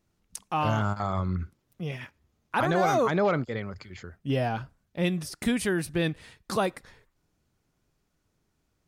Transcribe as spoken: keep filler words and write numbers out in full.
Uh, um, yeah, I don't I know. know. What I'm, I know what I'm getting with Kuchar. Yeah, and Kuchar's been like